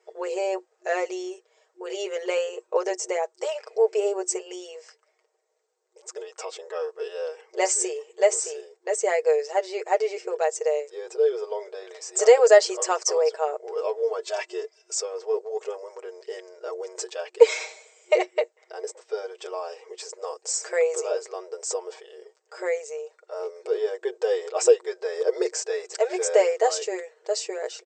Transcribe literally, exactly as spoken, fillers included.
we're here early, we're leaving late. Although today I think we'll be able to leave. It's gonna be touch and go, but yeah. Let's see. see. Let's we'll see. see. Let's see how it goes. How did you How did you feel about today? Yeah, today was a long day, Lucy. Today was actually I, tough I, to I wake was, up. I wore my jacket, so I was walking around Wimbledon in a winter jacket. And it's the third of July, which is nuts. Crazy. But that is London summer for you. Crazy. Um, but yeah, good day. I say good day. A mixed day. To a mixed fair. day. That's like, true. That's true, actually.